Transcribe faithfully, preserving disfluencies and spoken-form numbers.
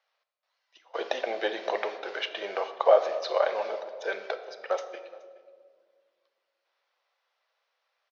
Die heutigen Billigprodukte bestehen doch quasi zu hundert Prozent aus Plastik.